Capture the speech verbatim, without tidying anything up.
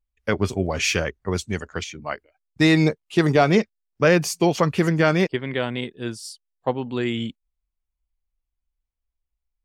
it was always Shaq. It was never Christian Laettner. Then Kevin Garnett. Lads, thoughts on Kevin Garnett? Kevin Garnett is probably